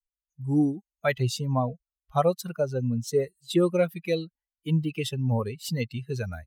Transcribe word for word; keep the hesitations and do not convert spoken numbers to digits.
गु मायथाइसिमाव भारत सोरखारजों मोनसे जिअ'ग्राफिकेल इन्डिकेशन महरै सिनायथि होजानाय।